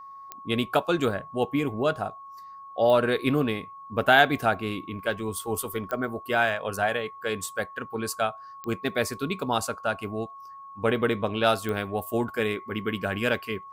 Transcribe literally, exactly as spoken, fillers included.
यानी कपल जो है वो अपीयर हुआ था और इन्होंने बताया भी था कि इनका जो सोर्स ऑफ इनकम है वो क्या है। और जाहिर है एक इंस्पेक्टर पुलिस का वो इतने पैसे तो नहीं कमा सकता कि वो बड़े बड़े बंगलास जो हैं वो अफोर्ड करे, बड़ी बड़ी गाड़ियाँ रखे।